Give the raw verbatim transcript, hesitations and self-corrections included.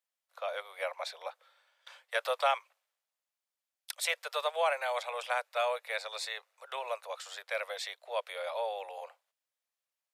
ökykermasilla. Ja tota, sitten tota vuorineuvos halusi lähettää oikein sellaisia dullantuoksuisia terveisiä Kuopioon ja Ouluun.